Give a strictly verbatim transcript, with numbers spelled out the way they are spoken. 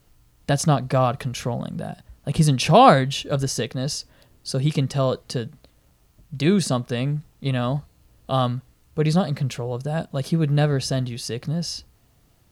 That's not God controlling that. Like, he's in charge of the sickness, so he can tell it to do something, you know, um, but he's not in control of that. Like, he would never send you sickness.